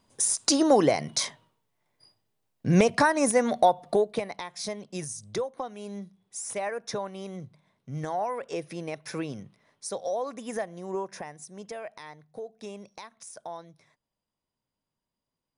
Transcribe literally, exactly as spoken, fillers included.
stimulant. Mechanism of cocaine action is dopamine, serotonin, norepinephrine. So all these are neurotransmitter, and cocaine acts on